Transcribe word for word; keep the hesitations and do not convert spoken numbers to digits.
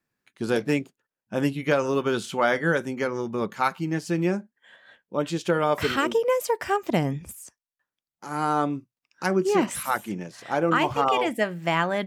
Because I think I think you got a little bit of swagger. I think you got a little bit of cockiness in you. Why don't you start off? Cockiness in, or confidence? Um, I would yes. say cockiness. I don't know I think how... it is a valid